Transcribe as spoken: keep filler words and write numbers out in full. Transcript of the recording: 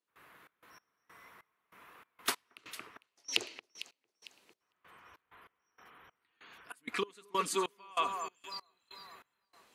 That's the closest one so far.